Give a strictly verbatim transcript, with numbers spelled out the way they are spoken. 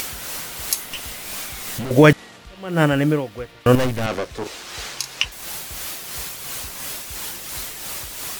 mugwanja manana ne mirongo itanu na itandatu